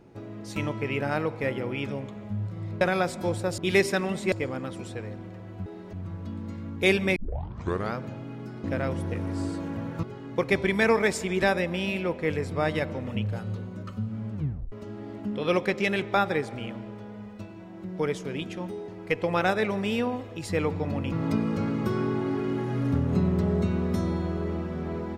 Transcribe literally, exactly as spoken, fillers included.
sino que dirá lo que haya oído, hará las cosas y les anuncia que van a suceder. Él me glorificará a ustedes, porque primero recibirá de mí lo que les vaya comunicando. Todo lo que tiene el Padre es mío. Por eso he dicho que tomará de lo mío y se lo comunico.